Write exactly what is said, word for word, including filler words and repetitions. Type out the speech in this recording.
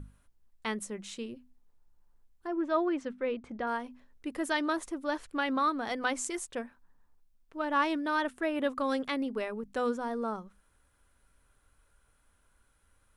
answered she. I was always afraid to die, because I must have left my mamma and my sister. But I am not afraid of going anywhere with those I love.